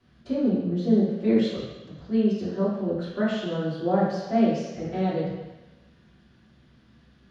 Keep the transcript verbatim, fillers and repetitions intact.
Timmy resented fiercely the pleased and hopeful expression on his wife's face, and added